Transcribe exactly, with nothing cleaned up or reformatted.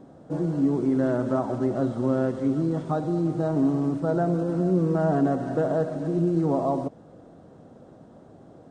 إلى بعض أزواجه حديثا فلما نبأت به وأضاءت